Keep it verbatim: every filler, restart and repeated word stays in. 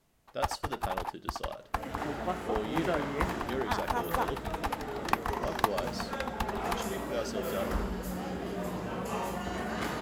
That's for the panel to decide. For you, you're exactly what we're looking for. Likewise, should we put ourselves down?